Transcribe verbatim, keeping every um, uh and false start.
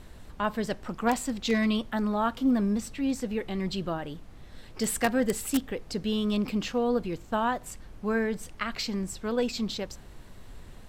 offers a progressive journey unlocking the mysteries of your energy body. Discover the secret to being in control of your thoughts, words, actions, relationships,